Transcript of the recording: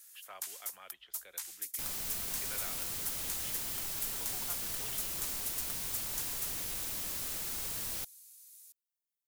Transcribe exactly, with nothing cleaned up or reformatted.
štábu armády České republiky. Generálem posloucháte společně.